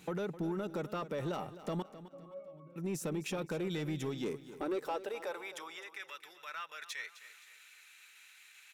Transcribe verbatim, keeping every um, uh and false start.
Order પૂર્ણ કરતા પહેલા તમારી સમીક્ષા કરી લેવી જોઈએ અને ખાતરી કરવી જોઈએ કે બધું બરાબર છે.